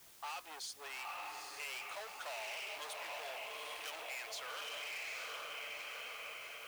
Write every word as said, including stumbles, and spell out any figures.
Obviously, a cold call, most people don't answer.